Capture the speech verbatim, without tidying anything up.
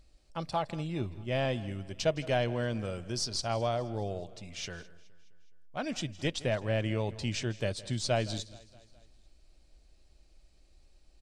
I'm talking to you. Yeah, you, the chubby guy wearing the This Is How I Roll t-shirt. Why don't you ditch that ratty old t-shirt that's two sizes...